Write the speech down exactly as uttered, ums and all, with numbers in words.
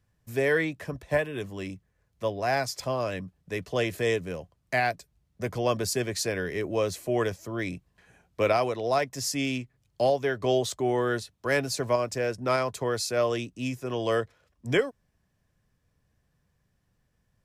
very competitively the last time they played Fayetteville at the Columbus Civic Center. It was four to three. But I would like to see all their goal scorers, Brandon Cervantes, Niall Torricelli, Ethan Aller, they're